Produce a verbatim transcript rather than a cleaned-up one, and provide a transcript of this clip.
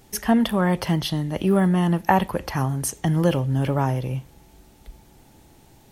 It has come to our attention that you are a man of adequate talents and little notoriety.